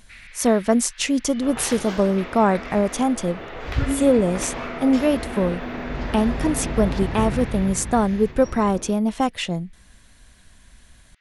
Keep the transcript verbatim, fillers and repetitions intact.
Servants treated with suitable regard are attentive, zealous, and grateful, and consequently everything is done with propriety and affection.